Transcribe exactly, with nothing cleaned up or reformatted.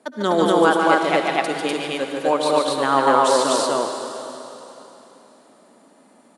knows what happened to him in the course of an hour or so.